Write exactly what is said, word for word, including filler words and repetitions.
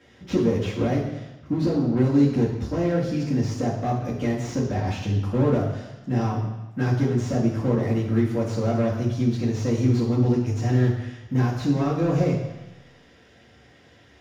Vucevic, right? Who's a really good player. He's going to step up against Sebastian Korda. Now, not giving Sebi Korda any grief whatsoever. I think he was going to say he was a Wimbledon contender not too long ago. Hey,